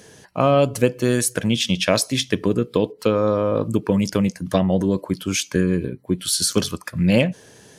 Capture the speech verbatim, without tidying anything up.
а двете странични части ще бъдат от а, допълнителните два модула, които, ще, които се свързват към нея.